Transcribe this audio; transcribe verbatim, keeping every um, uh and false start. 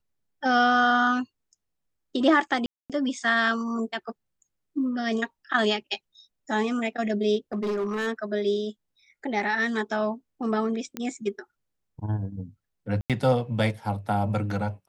Uh, jadi harta itu bisa mencakup banyak hal ya, kayak misalnya mereka udah beli kebeli rumah, kebeli kendaraan atau membangun bisnis gitu. Hmm. Berarti itu baik harta bergerak